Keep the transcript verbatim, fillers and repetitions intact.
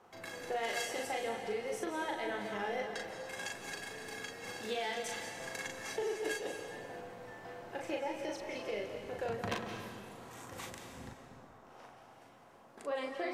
But since I don't do this a lot, I don't have it yet. Okay, that feels pretty good. We'll go with it. When I first